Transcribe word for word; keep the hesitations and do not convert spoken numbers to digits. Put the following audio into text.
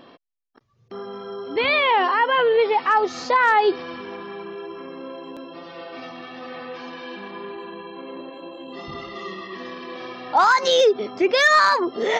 There! I'm over there outside! Audie! Take it off!